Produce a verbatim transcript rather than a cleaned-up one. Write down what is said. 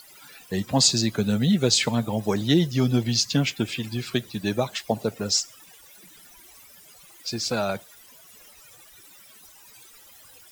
Et il prend ses économies, il va sur un grand voilier, il dit au novice, tiens, je te file du fric, tu débarques, je prends ta place. C'est ça.